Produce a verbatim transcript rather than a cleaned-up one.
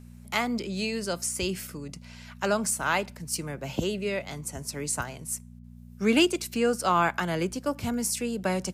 and use of safe food, alongside consumer behavior and sensory science. Related fields are analytical chemistry, biotechnology,